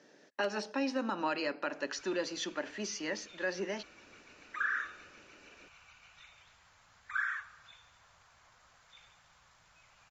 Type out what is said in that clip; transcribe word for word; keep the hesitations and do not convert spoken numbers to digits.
Els espais de memòria per textures i superfícies resideixen